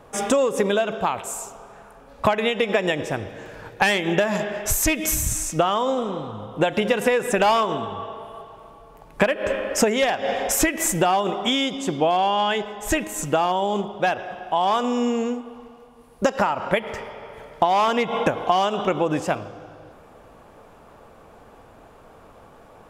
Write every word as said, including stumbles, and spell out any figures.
two similar parts, coordinating conjunction, and sits down. The teacher says sit down. Correct? So here sits down. Each boy sits down where? On the carpet. On it. On preposition.